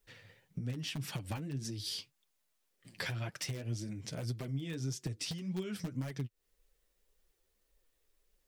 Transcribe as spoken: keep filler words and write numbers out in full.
Menschen verwandeln sich Charaktere sind. Also bei mir ist es der Teen Wolf mit Michael